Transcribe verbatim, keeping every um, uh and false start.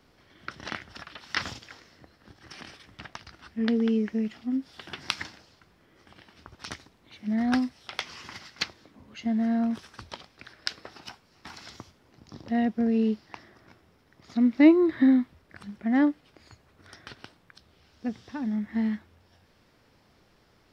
Louis Vuitton, Chanel, or Chanel, Burberry something, can't pronounce. Love the pattern on her.